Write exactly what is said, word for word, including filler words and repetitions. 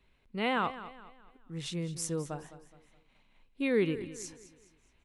Now, resumed Silver, here it is.